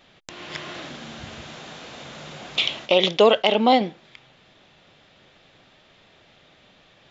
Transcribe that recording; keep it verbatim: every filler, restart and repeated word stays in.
эльдор эрмен